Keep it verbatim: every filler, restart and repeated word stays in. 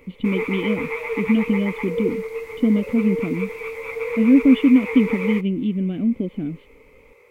is to make me ill, if nothing else would do, till my cousin comes. I hope I should not think of leaving even my uncle's house.